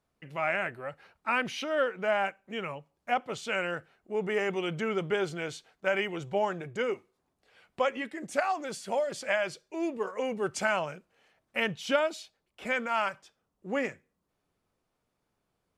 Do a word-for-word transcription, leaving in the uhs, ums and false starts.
Viagra, I'm sure that, you know, Epicenter will be able to do the business that he was born to do. But you can tell this horse has uber, uber talent and just cannot win.